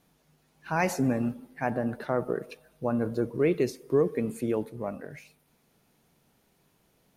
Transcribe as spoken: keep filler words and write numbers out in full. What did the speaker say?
Heisman had uncovered one of the greatest broken field runners.